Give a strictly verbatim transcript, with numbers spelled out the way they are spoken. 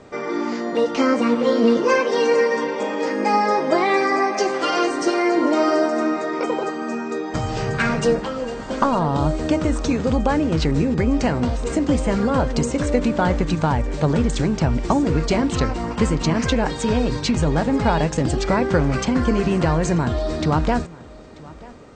Because I really love you, the world just has to know. I'll do anything. Aw, get this cute little bunny as your new ringtone. Simply send love to six five five five five, the latest ringtone only with Jamster. Visit jamster dot c a, choose eleven products and subscribe for only ten Canadian dollars a month. To opt out,